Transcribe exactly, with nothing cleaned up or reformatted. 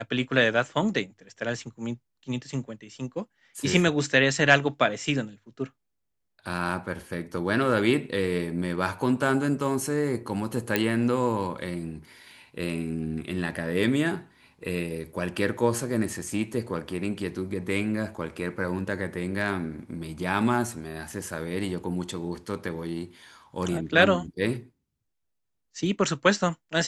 la película de Daft Punk de Interestelar cinco mil quinientos cincuenta y cinco. Sí, y sí me gustaría hacer algo parecido en el futuro. Ah, perfecto. Bueno, David, eh, me vas contando entonces cómo te está yendo en, en- en la academia. Eh, cualquier cosa que necesites, cualquier inquietud que tengas, cualquier pregunta que tengas, me llamas, me haces saber y yo con mucho gusto te voy Ah, orientando, claro. ¿ok? Sí, por supuesto. Así